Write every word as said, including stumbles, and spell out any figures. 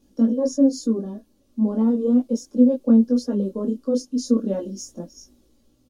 Tras la censura, Moravia escribe cuentos alegóricos y surrealistas.